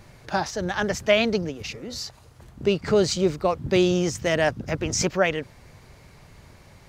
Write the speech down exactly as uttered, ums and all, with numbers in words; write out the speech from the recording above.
person understanding the issues, because you've got bees that are, have been separated